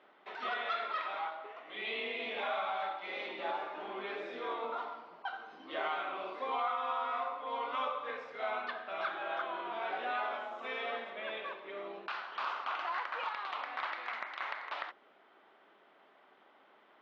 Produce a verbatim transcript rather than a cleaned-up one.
Mira que ya oscureció, ya los guajolotes cantan, la luna ya se metió.